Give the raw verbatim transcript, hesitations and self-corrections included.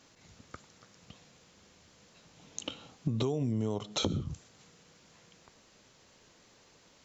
дом мертв